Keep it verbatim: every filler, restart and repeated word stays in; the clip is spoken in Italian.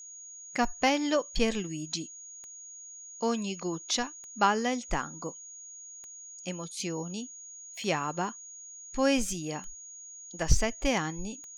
Cappello Pierluigi. Ogni goccia balla il tango. Emozioni, fiaba, poesia. Da sette anni